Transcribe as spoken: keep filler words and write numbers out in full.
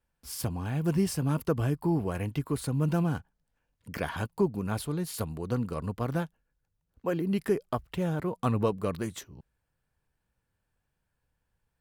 समयावधि समाप्त भएको वारेन्टीको सम्बन्धमा ग्राहकको गुनासोलाई सम्बोधन गर्नुपर्दा मैले निकै अप्ठ्यारो अनुभव गर्दैछु।